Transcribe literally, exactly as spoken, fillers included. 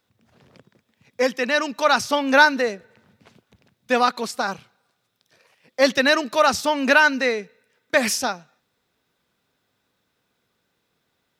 El tener un corazón grande te va a costar. El tener un corazón grande pesa.